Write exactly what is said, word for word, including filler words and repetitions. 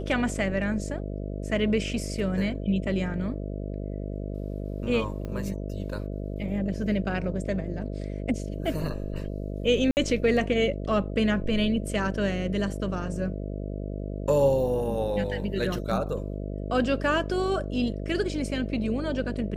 Si chiama Severance, sarebbe scissione in italiano. E No, mai sentita. eh, adesso te ne parlo, questa è bella. E invece quella che ho appena appena iniziato è The Last of Us. In realtà il Oh, l'hai videogioco. giocato? Ho giocato il... credo che ce ne siano più di uno, ho giocato il